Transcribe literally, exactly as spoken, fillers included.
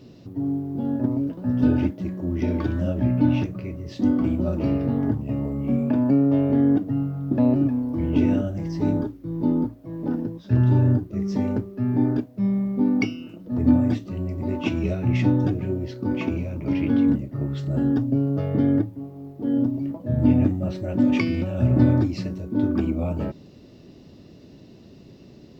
Zažity kůželína vyvíšek je děsně plývaný, mě voní. Jenže já nechci, jsou to jen peci. Ty má jistě někde číhá, když otevřu vyskočí a do řiti mě kousne. Mě doma smrad a špína hromadí se, tak to bývá.